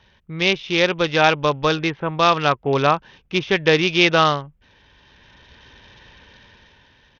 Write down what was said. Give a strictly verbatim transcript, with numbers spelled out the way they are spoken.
में शेयर बजार बब्बल दी संभावना कोला किश डरी गेदा आं।